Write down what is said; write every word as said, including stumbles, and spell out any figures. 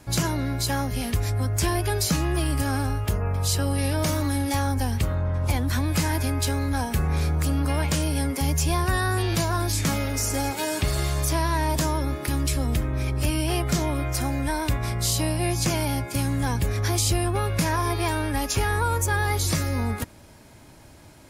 张照片，我太感谢你的手语，我们两个脸庞太天真了，苹果一样带甜的橙色，太多感触已不同了，世界变了，还是我改变了，就在树。